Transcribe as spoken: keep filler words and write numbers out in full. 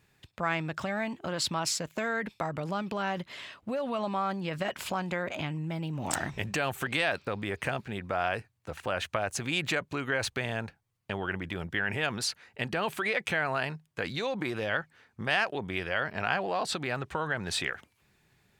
Brian McLaren, Otis Moss the third, Barbara Lundblad, Will Willimon, Yvette Flunder, and many more. And don't forget, they'll be accompanied by the Fleshpots of Egypt Bluegrass Band, and we're going to be doing beer and hymns. And don't forget, Caroline, that you'll be there, Matt will be there, and I will also be on the program this year.